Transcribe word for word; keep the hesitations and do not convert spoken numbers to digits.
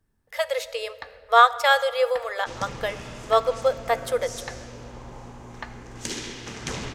ദീർഘദൃഷ്ടിയും വാക്ചാതുര്യവുമുള്ള മക്കൾ വകുപ്പ് തച്ചുടച്ചു.